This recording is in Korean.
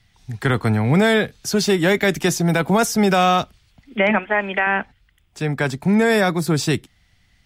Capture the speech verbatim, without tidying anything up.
그렇군요. 오늘 소식 여기까지 듣겠습니다. 고맙습니다. 네, 감사합니다. 지금까지 국내외 야구 소식